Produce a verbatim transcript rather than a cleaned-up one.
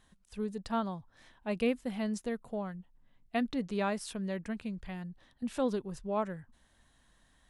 through the tunnel. I gave the hens their corn, emptied the ice from their drinking pan, and filled it with water.